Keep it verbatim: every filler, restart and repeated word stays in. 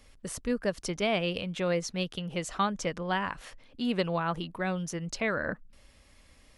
The spook of today enjoys making his haunted laugh, even while he groans in terror.